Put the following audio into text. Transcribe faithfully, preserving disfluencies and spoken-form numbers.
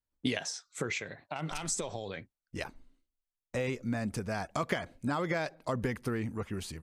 Yes, for sure. I'm I'm still holding. Yeah. Amen to that. Okay, now we got our big three rookie receivers.